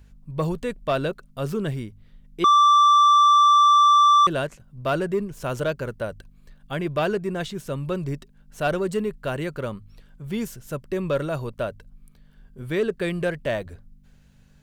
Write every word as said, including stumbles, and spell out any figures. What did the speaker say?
बहुतेक पालक अजूनही लाच बालदिन साजरा करतात आणि बालदिनाशी संबंधित सार्वजनिक कार्यक्रम वीस सप्टेंबरला होतात. वेलकइंडरटॅग